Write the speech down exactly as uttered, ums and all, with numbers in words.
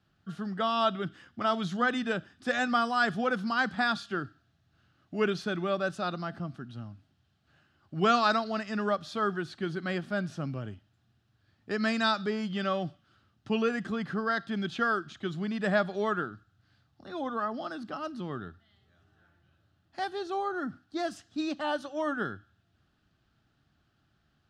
from God when, when I was ready to, to end my life? What if my pastor would have said, well, that's out of my comfort zone. Well, I don't want to interrupt service because it may offend somebody. It may not be, you know, politically correct in the church because we need to have order. The only order I want is God's order. Have His order. Yes, He has order.